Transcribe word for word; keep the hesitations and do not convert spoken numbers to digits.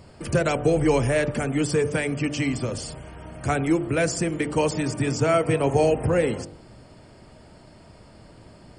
Lifted above your head, can you say thank you, Jesus? Can you bless him because he's deserving of all praise?